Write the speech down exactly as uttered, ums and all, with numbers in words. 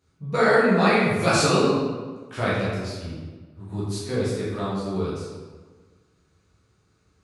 "Burn my vessel!" cried Letovsky, who could scarcely pronounce the words.